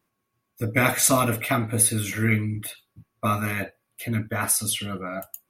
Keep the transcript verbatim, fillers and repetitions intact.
The backside of campus is ringed by the Kennebecasis River.